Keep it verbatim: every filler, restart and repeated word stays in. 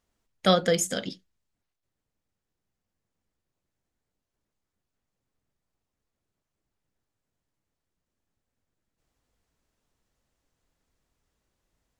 Todo Toy Story.